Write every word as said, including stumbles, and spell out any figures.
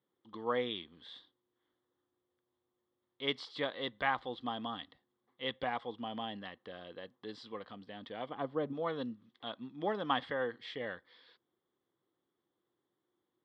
graves. It's just, it baffles my mind. It baffles my mind that uh, that this is what it comes down to. I've I've read more than uh, more than my fair share